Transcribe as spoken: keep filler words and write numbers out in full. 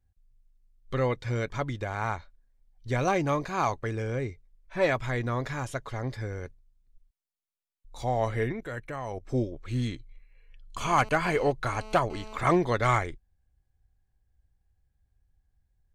โปรดเถิดพระบิดาอย่าไล่น้องข้าออกไปเลยให้อภัยน้องข้าสักครั้งเถิดข้าเห็นแก่เจ้าผู้พี่ข้าจะให้โอกาสเจ้าอีกครั้งก็ได้